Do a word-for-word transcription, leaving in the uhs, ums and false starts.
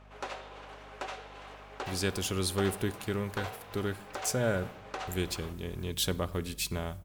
wizja też rozwoju w tych kierunkach, w których chcę. Wiecie, nie, nie trzeba chodzić na